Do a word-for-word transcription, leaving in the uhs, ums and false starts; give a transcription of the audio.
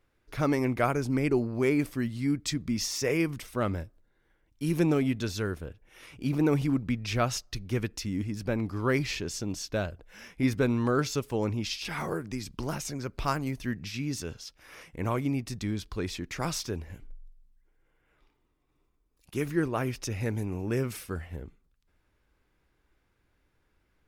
coming and God has made a way for you to be saved from it, even though you deserve it. Even though he would be just to give it to you, he's been gracious instead. He's been merciful, and he showered these blessings upon you through Jesus. And all you need to do is place your trust in him. Give your life to him and live for him.